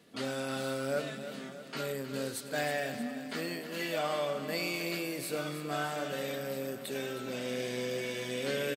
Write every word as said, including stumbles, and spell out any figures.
Love, live this fast, we all need somebody to live.